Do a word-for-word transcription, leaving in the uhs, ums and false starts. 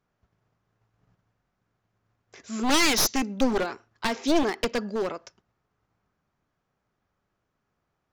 Знаешь ты дура! Афина – это город